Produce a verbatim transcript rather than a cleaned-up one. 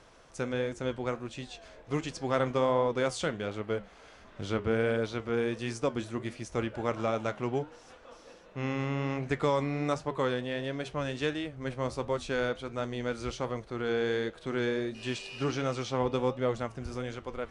Chcemy, chcemy puchar wrócić, wrócić z pucharem do, do Jastrzębia, żeby, żeby, żeby gdzieś zdobyć drugi w historii puchar dla, dla klubu. Mm, tylko na spokojnie, nie, nie myślmy o niedzieli, myślmy o sobocie, przed nami mecz z Rzeszowem, który, który gdzieś drużyna z Rzeszowa udowodniła już nam w tym sezonie, że potrafi